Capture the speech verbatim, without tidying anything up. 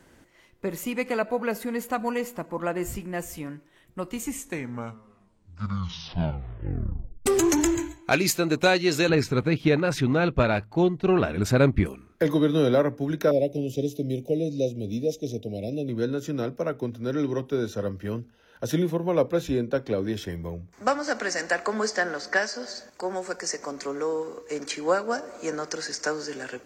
Percibe que la población está molesta por la designación. Notisistema. Alistan detalles de la Estrategia Nacional para controlar el sarampión. El Gobierno de la República dará a conocer este miércoles las medidas que se tomarán a nivel nacional para contener el brote de sarampión. Así lo informó la presidenta Claudia Sheinbaum. Vamos a presentar cómo están los casos, cómo fue que se controló en Chihuahua y en otros estados de la República.